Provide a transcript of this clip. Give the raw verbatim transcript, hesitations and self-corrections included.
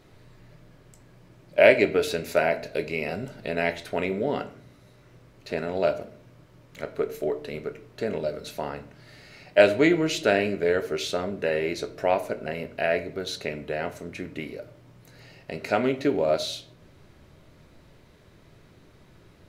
Agabus, in fact, again, in Acts twenty-one, ten and eleven. I put fourteen, but ten and eleven is fine. As we were staying there for some days, a prophet named Agabus came down from Judea, and coming to us,